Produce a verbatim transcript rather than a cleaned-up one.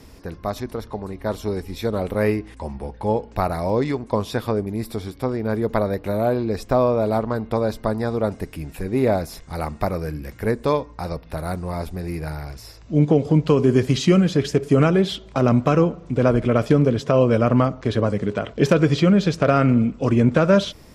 del paso y tras comunicar su decisión al rey, convocó para hoy un Consejo de Ministros extraordinario para declarar el estado de alarma en toda España durante quince días. Al amparo del decreto, adoptará nuevas medidas. Un conjunto de decisiones excepcionales al amparo de la declaración del estado de alarma que se va a decretar. Estas decisiones estarán orientadas